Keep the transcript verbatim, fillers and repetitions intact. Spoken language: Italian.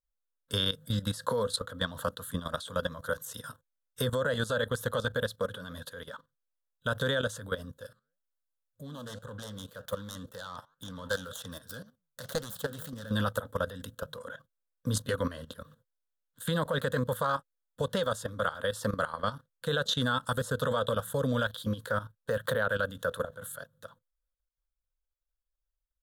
e il discorso che abbiamo fatto finora sulla democrazia. E vorrei usare queste cose per esporre una mia teoria. La teoria è la seguente. Uno dei problemi che attualmente ha il modello cinese è che rischia di finire nella trappola del dittatore. Mi spiego meglio. Fino a qualche tempo fa poteva sembrare, sembrava, che la Cina avesse trovato la formula chimica per creare la dittatura perfetta.